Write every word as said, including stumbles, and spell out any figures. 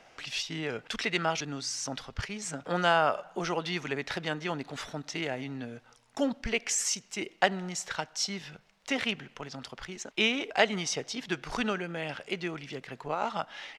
simplifier toutes les démarches de nos entreprises. On a aujourd'hui, vous l'avez très bien dit, on est confronté à une complexité administrative terrible pour les entreprises. Et à l'initiative de Bruno Le Maire et de Olivia Grégoire,